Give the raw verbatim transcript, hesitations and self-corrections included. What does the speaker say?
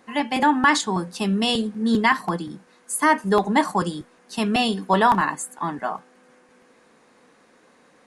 غره بدان مشو که می می نخوری، صد لقمه خوری که می غلام است آن را.